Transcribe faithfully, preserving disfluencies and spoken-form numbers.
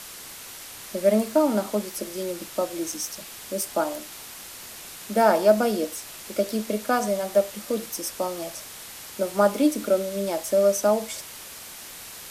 Наверняка он находится где-нибудь поблизости, в Испании. Да, я боец, и такие приказы иногда приходится исполнять. Но в Мадриде, кроме меня, целое сообщество.